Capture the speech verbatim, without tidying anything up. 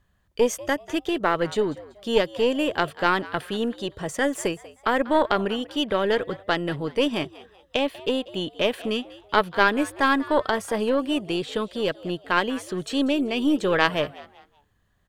इस तथ्य के बावजूद कि अकेले अफ़गान अफ़ीम की फसल से अरबों अमरीकी डॉलर उत्पन्न होते हैं, एफ़ ए टी एफ़ ने अफ़गानिस्तान को असहयोगी देशों की अपनी काली सूची में नहीं जोड़ा है।